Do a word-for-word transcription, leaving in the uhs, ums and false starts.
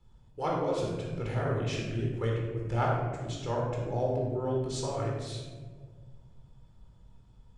Why was it that Harry should be acquainted with that which was dark to all the world besides?